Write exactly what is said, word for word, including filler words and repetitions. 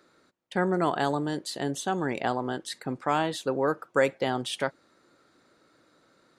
Terminal elements and summary elements comprise the work breakdown structure.